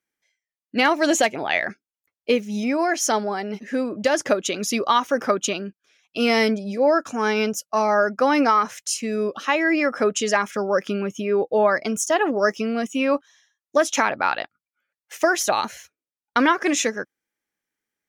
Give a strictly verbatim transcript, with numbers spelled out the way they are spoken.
Now for the second layer. If you're someone who does coaching, so you offer coaching, and your clients are going off to hire your coaches after working with you, or instead of working with you, let's chat about it. First off, I'm not going to sugarcoat.